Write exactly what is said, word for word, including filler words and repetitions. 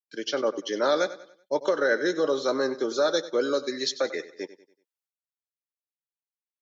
matriciana originale, occorre rigorosamente usare quello degli spaghetti.